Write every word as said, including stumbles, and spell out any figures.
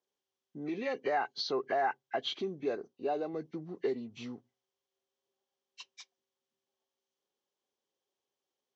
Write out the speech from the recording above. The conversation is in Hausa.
Miliyan ɗaya sau ɗaya a cikin biyar ya zama dubu ɗari biyu.